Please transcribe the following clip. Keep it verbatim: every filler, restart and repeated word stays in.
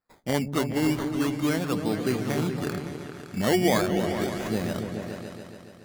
and produce regrettable behavior. No one is exempt.